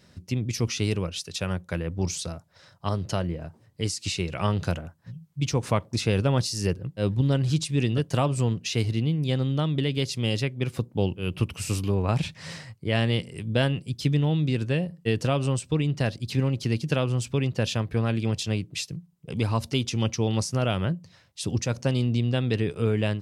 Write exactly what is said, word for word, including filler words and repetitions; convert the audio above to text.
Gittiğim birçok şehir var işte. Çanakkale, Bursa, Antalya, Eskişehir, Ankara. Birçok farklı şehirde maç izledim. Bunların hiçbirinde Trabzon şehrinin yanından bile geçmeyecek bir futbol tutkusuzluğu var. Yani ben iki bin on birde Trabzonspor Inter, iki bin on ikideki Trabzonspor Inter Şampiyonlar Ligi maçına gitmiştim. Bir hafta içi maçı olmasına rağmen işte uçaktan indiğimden beri öğlen